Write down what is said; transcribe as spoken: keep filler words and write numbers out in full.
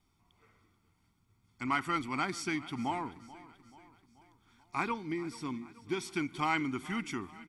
And my friends, when I say tomorrow, I don't mean some distant time in the future